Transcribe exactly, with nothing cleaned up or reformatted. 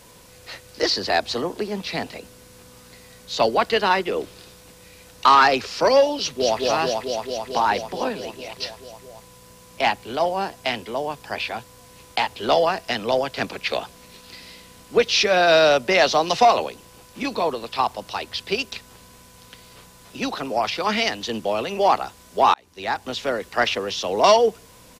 This is absolutely enchanting. So what did I do? I froze water by boiling it at lower and lower pressure, at lower and lower temperature, which uh, bears on the following. You go to the top of Pikes Peak, you can wash your hands in boiling water. Why? The atmospheric pressure is so low,